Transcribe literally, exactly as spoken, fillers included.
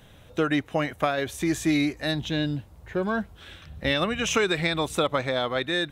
thirty point five c c engine trimmer. And let me just show you the handle setup I have. I did